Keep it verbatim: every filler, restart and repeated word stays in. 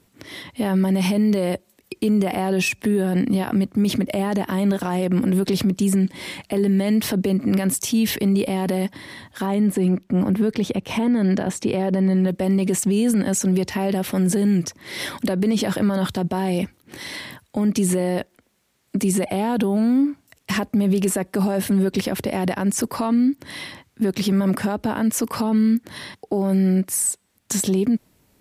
ja, meine Hände in der Erde spüren, ja, mit mich mit Erde einreiben und wirklich mit diesem Element verbinden, ganz tief in die Erde reinsinken und wirklich erkennen, dass die Erde ein lebendiges Wesen ist und wir Teil davon sind. Und da bin ich auch immer noch dabei. Und diese, diese Erdung hat mir, wie gesagt, geholfen, wirklich auf der Erde anzukommen, wirklich in meinem Körper anzukommen und das Leben